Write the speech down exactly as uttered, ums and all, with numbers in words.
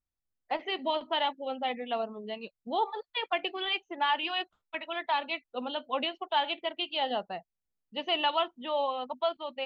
ऐसे बहुत सारे आपको वन साइडेड लवर मिल जाएंगे। वो मतलब एक पर्टिकुलर एक सिनारियो, एक पर्टिकुलर टारगेट, मतलब ऑडियंस को टारगेट करके किया जाता है। जैसे लवर्स जो कपल्स होते